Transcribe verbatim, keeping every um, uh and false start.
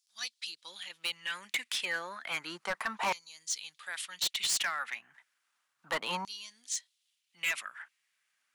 White people have been known to kill and eat their companions in preference to starving, but Indians, never.